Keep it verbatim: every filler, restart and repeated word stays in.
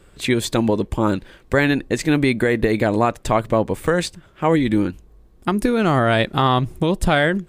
you have stumbled upon. Brandon, it's going to be a great day. Got a lot to talk about. But first, how are you doing? I'm doing all right. Um, a little tired.